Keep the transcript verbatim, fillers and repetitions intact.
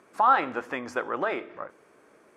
find the things that relate. Right.